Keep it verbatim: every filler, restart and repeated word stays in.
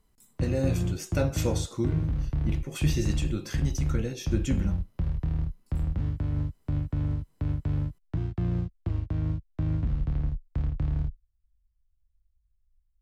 Élève de Stamford School, il poursuit ses études au Trinity College de Dublin.